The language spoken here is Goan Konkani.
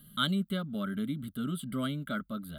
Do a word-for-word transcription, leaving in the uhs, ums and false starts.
आनी त्या बॉर्डरी भितरूच ड्रॉइंग काडपाक जाय.